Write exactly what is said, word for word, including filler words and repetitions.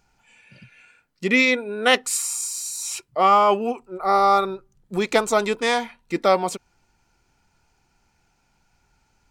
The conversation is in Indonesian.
Jadi next uh, w- uh, weekend selanjutnya kita masuk